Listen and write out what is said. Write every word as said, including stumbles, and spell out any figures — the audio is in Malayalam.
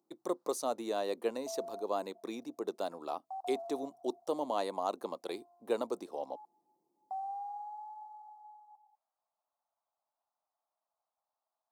ക്ഷിപ്രപ്രസാദിയായ ഗണേശ ഭഗവാനെ പ്രീതിപ്പെടുത്താനുള്ള ഏറ്റവും ഉത്തമമായ മാർഗമത്രേ ഗണപതി ഹോമം.